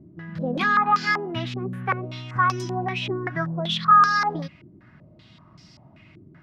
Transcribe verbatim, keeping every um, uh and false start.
کنار هم نشستن، خندون و شاد و خوشحالی.